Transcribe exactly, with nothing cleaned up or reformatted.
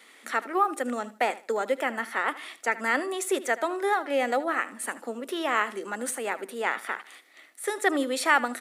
คับร่วมจำนวนแปดตัวด้วยกันนะคะจากนั้นนิสิตจะต้องเลือกเรียนระหว่างสังคมวิทยาหรือมนุษยวิทยาค่ะซึ่งจะมีวิชาบังคับ